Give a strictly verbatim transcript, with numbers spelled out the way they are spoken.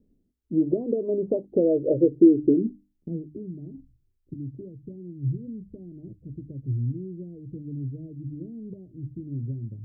Uganda Manufacturers Association au UMA kilikuwa chama muhimu sana katika kuhimiza utengenezaji viwanda nchini Uganda.